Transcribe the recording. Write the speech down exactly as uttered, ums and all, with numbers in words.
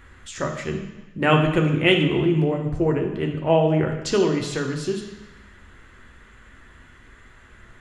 instruction, now becoming annually more important in all the artillery services,